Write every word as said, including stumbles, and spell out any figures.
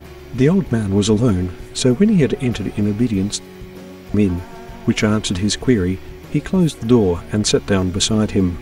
The old man was alone, so when he had entered in obedience men, which answered his query, he closed the door and sat down beside him.